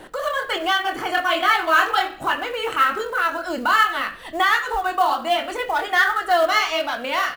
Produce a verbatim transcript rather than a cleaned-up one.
ก็ถ้ามันติดงานมันใครจะไปได้วะทำไมขวัญไม่มีหาพึ่งพาคนอื่นบ้างอะน้าก็โทรไปบอกเด็กไม่ใช่ปล่อยให้น้าเข้ามาเจอแม่เองแบบเนี้ย